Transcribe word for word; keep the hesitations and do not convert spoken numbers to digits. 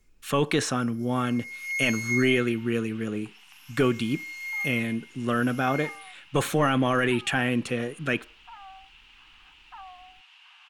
focus on one and really, really, really go deep and learn about it before I'm already trying to like